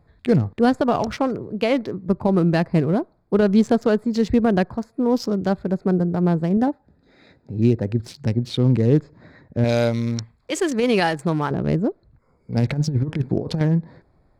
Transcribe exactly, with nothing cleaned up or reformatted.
Genau. Du hast aber auch schon Geld bekommen im Berghain, oder? Oder wie ist das so als D J? Spielt man da kostenlos und dafür, dass man dann da mal sein darf? Nee, da gibt's, da gibt's schon Geld. Ähm, ist es weniger als normalerweise? Na, ich kann es nicht wirklich beurteilen.